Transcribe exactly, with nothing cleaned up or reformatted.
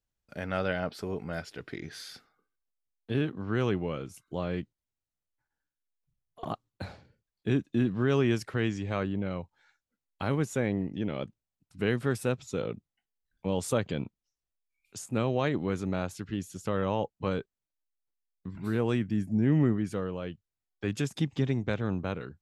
Another absolute masterpiece. It really was. Like, uh, it it really is crazy how, you know, I was saying, you know, very first episode, well, second, Snow White was a masterpiece to start it all, but really these new movies are like, they just keep getting better and better.